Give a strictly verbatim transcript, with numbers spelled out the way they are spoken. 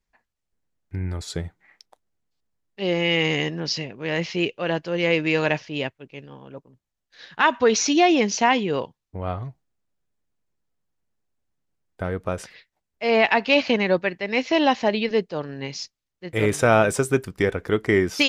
No sé. Eh, no sé, voy a decir oratoria y biografía porque no lo conozco. Ah, poesía y ensayo. Wow. Octavio Paz. Eh, ¿a qué género pertenece el Lazarillo de Tornes? De Esa, Tormes. esa es de tu tierra. Creo que es